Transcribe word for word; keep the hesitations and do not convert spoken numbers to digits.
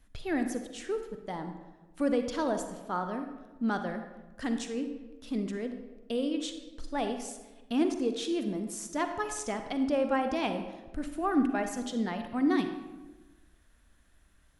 appearance of truth with them, for they tell us the father, mother, country, kindred, age, place, and the achievements step by step and day by day performed by such a knight or knight.